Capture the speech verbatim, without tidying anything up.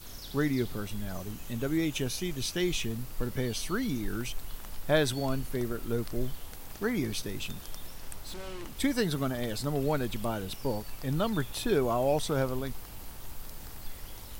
radio personality, and W H S C, the station, for the past three years, has one favorite local radio station. So, two things I'm going to ask. Number one, that you buy this book, and number two, I'll also have a link